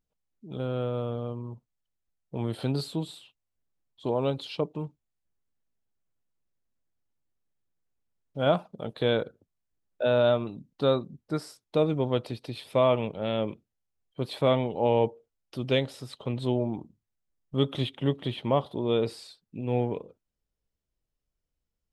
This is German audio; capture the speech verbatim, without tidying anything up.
Ähm, und wie findest du es, so online zu shoppen? Ja, okay. Ähm, da, das, darüber wollte ich dich fragen. Ähm, ich wollte dich fragen, ob du denkst, dass Konsum wirklich glücklich macht oder es nur